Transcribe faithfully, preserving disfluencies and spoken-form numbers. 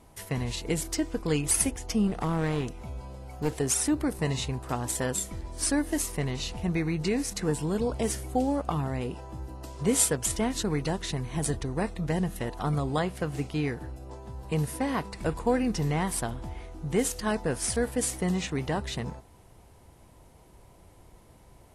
Finish is typically sixteen R A. With the super finishing process, surface finish can be reduced to as little as four R A. This substantial reduction has a direct benefit on the life of the gear. In fact, according to NASA, this type of surface finish reduction